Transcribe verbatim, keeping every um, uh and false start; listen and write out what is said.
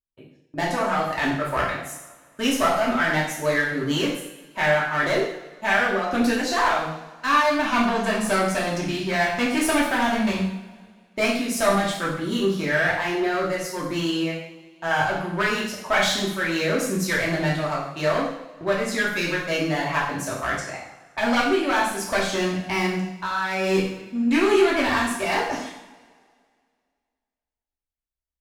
Mental health and performance. Please welcome our next lawyer who leads, Kara Hardin. Kara, welcome to the show. I'm humbled and so excited to be here. Thank you so much for having me. Thank you so much for being here. I know this will be uh, a great question for you since you're in the mental health field. What is your favorite thing that happened so far today? I love that you asked this question, and I knew you were going to ask it.